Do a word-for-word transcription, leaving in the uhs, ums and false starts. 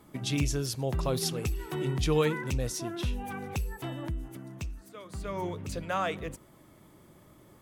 Jesus more closely. Enjoy the message. So, so tonight, it's